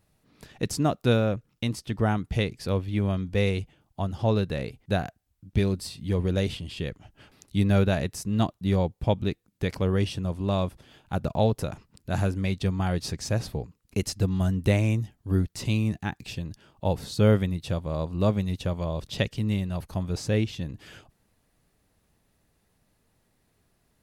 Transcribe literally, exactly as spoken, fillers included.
It's not the Instagram pics of you and Bae on holiday that builds your relationship. You know that it's not your public declaration of love at the altar that has made your marriage successful. It's the mundane, routine action of serving each other, of loving each other, of checking in, of conversation.